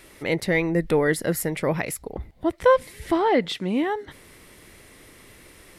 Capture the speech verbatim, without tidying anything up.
entering the doors of Central High School. What the fudge, man?